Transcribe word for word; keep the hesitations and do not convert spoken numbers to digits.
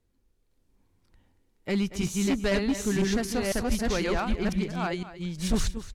Elle était si belle que le chasseur s'apitoya et lui dit « Souffle !»